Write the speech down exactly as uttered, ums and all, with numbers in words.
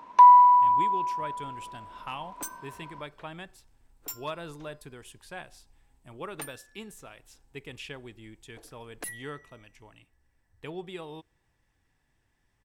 And we will try to understand how they think about climate, what has led to their success, and what are the best insights they can share with you to accelerate your climate journey. There will be a